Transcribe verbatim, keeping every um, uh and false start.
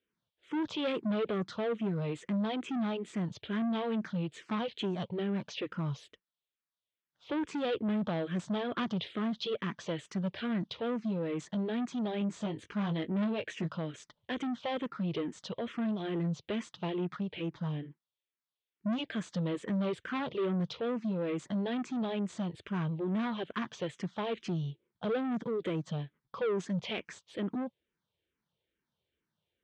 forty-eight mobile twelve euros and ninety-nine cents plan now includes five G at no extra cost. forty-eight mobile has now added five G access to the current twelve euros and ninety-nine cents plan at no extra cost, adding further credence to offering Ireland's best value prepay plan. New customers and those currently on the twelve euros and ninety-nine cents plan will now have access to five G, along with all data, calls and texts and all